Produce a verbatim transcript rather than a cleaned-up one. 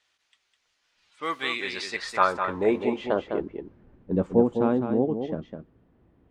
Furby is a six-time Canadian champion and a four-time world champion.